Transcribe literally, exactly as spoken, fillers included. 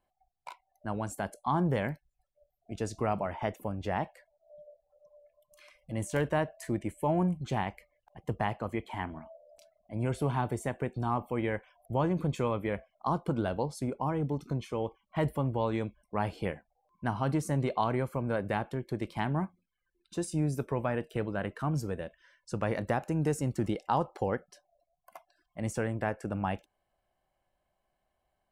Now, once that's on there, we just grab our headphone jack and insert that to the phone jack at the back of your camera. And you also have a separate knob for your volume control of your output level, so you are able to control headphone volume right here. Now, how do you send the audio from the adapter to the camera? Just use the provided cable that it comes with it. So by adapting this into the out port and inserting that to the mic